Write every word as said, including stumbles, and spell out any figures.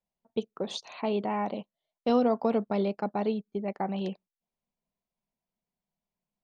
pikkust, häid ääri, eurokorvpalli gabariitidega mehi.